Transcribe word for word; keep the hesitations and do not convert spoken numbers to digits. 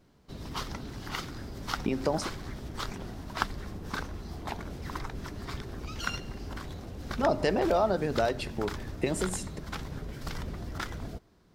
Então... Não, até melhor, na verdade, tipo, tem essa...